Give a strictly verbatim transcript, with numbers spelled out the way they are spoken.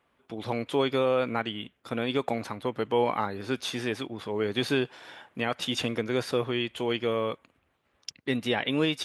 普通做一个哪里可能一个工厂做 paper 啊，也是其实也是无所谓的，就是你要提前跟这个社会做一个边界啊，因为其